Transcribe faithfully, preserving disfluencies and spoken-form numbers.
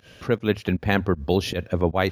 privileged and pampered bullshit of a wife